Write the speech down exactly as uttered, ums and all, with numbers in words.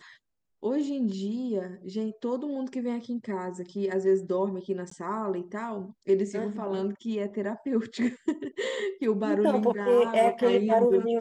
Hoje em dia, gente, todo mundo que vem aqui em casa, que às vezes dorme aqui na sala e tal, eles ficam Aham. falando que é terapêutico, que o Então, barulhinho da porque é água aquele caindo. barulhinho